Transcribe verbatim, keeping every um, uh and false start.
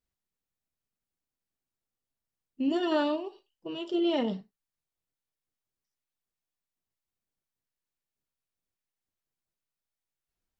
Não, como é que ele é?